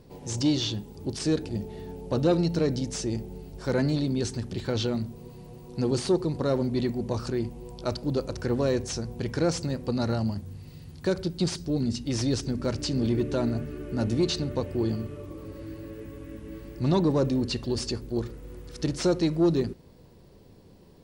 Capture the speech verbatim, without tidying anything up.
Здесь же, у церкви, по давней традиции, хоронили местных прихожан на высоком правом берегу Пахры, откуда открывается прекрасная панорама. Как тут не вспомнить известную картину Левитана «Над вечным покоем». Много воды утекло с тех пор. В тридцатые годы